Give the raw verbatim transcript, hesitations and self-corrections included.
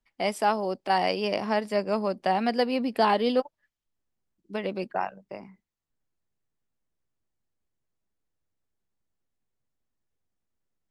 ऐसा होता है, ये हर जगह होता है, मतलब ये भिखारी लोग बड़े बेकार होते हैं।